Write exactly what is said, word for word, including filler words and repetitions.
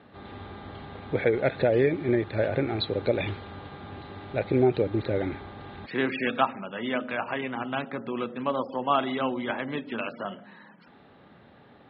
waxay arkayeen inay tahay arrin aan suuragal ahayn laakiin maanta waa dul taagan Shariif Sheekh Axmed ayaa qeexay in hanaanka dawladnimada Soomaaliya uu yahay mid jilicsan